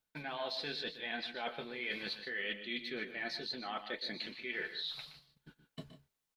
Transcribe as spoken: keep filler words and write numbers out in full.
Analysis advanced rapidly in this period due to advances in optics and computers.